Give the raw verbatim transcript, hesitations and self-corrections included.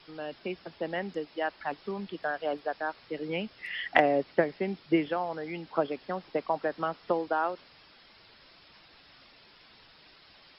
Tu sais, cette semaine de Ziad Khaltoum, qui est un réalisateur syrien. Euh, c'est un film qui, déjà, on a eu une projection qui était complètement sold out.